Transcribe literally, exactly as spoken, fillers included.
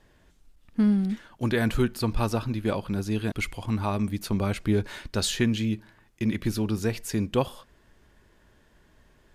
Hm. Und er enthüllt so ein paar Sachen, die wir auch in der Serie besprochen haben, wie zum Beispiel, dass Shinji in Episode sechzehn doch